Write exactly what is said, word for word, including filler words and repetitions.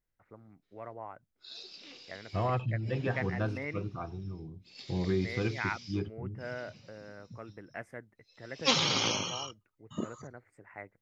افلام ورا بعض. يعني انا هو فاكر عشان كان نجح كان والناس الماني اتفرجت عليه و... وما الماني بيتصرفش عبده كتير. موتة، آه، قلب الاسد، التلاتة نزلوا ورا بعض والتلاتة نفس الحاجة.